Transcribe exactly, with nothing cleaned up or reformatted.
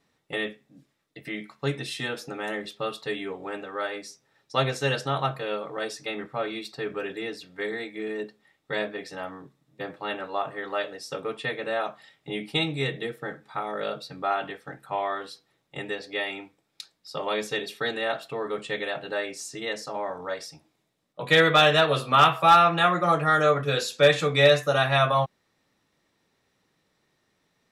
And if if you complete the shifts in the manner you're supposed to, you'll win the race. So like I said, it's not like a racing game you're probably used to, but it is very good graphics, and I've been playing it a lot here lately, so go check it out. And you can get different power-ups and buy different cars in this game. So like I said, it's free in the App Store. Go check it out today, C S R Racing. Okay, everybody, that was my five. Now we're going to turn it over to a special guest that I have on.